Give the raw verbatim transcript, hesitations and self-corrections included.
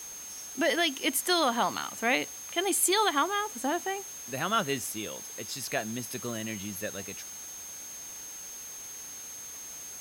But, like, it's still a Hellmouth, right? Can they seal the Hellmouth? Is that a thing? The Hellmouth is sealed. It's just got mystical energies that, like, a...